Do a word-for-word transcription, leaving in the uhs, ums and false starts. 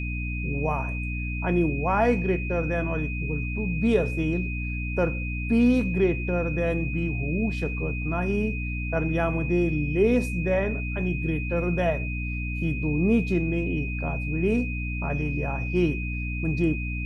वाय आणि वाय greater than or equal to be असेल तर पी ग्रेटर दॅन बी होऊ शकत नाही, कारण यामध्ये लेस दॅन आणि ग्रेटर दॅन ही दोन्ही चिन्हे एकाच वेळी आलेली आहेत. म्हणजे